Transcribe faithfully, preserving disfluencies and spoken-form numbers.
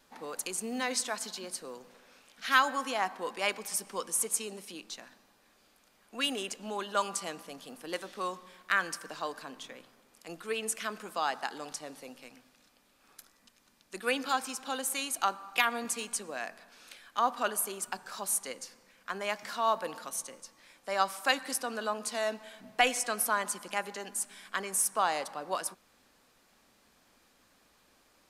Airport is no strategy at all. How will the airport be able to support the city in the future? We need more long-term thinking for Liverpool and for the whole country, and Greens can provide that long-term thinking. The Green Party's policies are guaranteed to work. Our policies are costed, and they are carbon costed. They are focused on the long term, based on scientific evidence, and inspired by what is